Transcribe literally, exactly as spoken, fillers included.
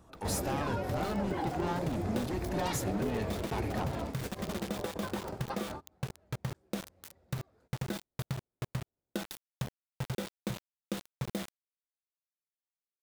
O stále velmi populární budově, která se jmenuje Parka.